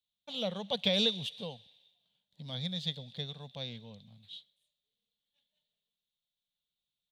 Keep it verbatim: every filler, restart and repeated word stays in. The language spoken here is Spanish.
la ropa que a él le gustó. Imagínense con qué ropa llegó, hermanos.